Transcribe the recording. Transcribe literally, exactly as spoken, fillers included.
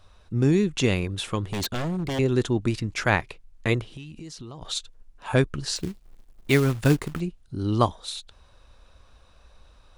Move James from his own dear little beaten track, and he is lost, hopelessly, irrevocably lost.